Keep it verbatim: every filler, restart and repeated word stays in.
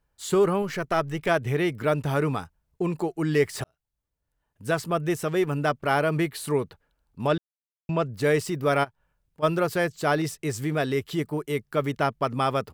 सोह्रौँ शताब्दीका धेरै ग्रन्थहरूमा उनको उल्लेख छ, जसमध्ये सबैभन्दा प्रारम्भिक स्रोत मलिक मुहम्मद जयसीद्वारा पन्ध्र सय चालिस इस्वीमा लेखिएको एक कविता पद्मावत हो।